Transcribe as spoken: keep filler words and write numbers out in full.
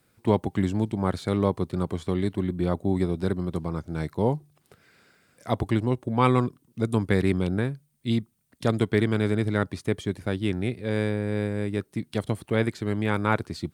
του αποκλεισμού του Μαρσέλο από την αποστολή του Ολυμπιακού για τον ντέρμπι με τον Παναθηναϊκό. Αποκλεισμός που μάλλον δεν τον περίμενε ή και αν το περίμενε δεν ήθελε να πιστέψει ότι θα γίνει, ε, γιατί και αυτό το έδειξε με μια ανάρτηση